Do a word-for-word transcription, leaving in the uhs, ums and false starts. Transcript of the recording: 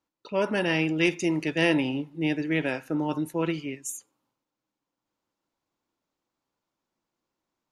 Claude Monet lived in Giverny, near the river, for more than forty years.